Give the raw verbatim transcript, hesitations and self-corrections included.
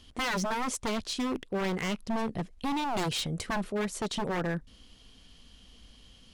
There is not a statute or enactment of any nation to enforce such an order.